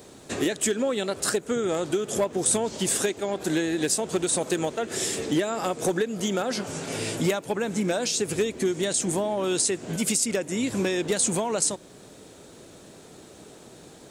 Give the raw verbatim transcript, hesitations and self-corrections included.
Et actuellement, il y en a très peu, hein, deux à trois pour cent qui fréquentent les, les centres de santé mentale. Il y a un problème d'image. Il y a un problème d'image. C'est vrai que bien souvent, euh, c'est difficile à dire, mais bien souvent, la santé